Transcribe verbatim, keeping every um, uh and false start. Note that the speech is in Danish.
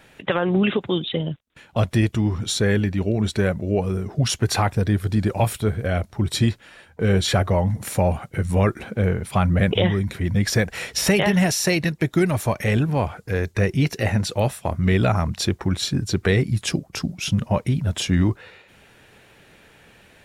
der var en mulig forbrydelse her. Og det, du sagde lidt ironisk der, ordet husspektakler, det er, fordi det ofte er politi-jargon for øh, vold øh, fra en mand ja. mod en kvinde, ikke sandt? Sag, ja. Den her sag, den begynder for alvor, øh, da et af hans ofre melder ham til politiet tilbage i to tusind og enogtyve.